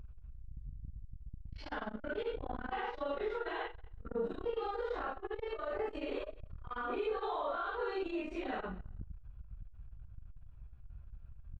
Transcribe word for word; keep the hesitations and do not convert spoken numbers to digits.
সাম্প্রতিক মহাকাশ গবেষণার প্রযুক্তিগত সাফল্যের কথা জেনে আমি তো অবাক হয়ে গিয়েছিলাম।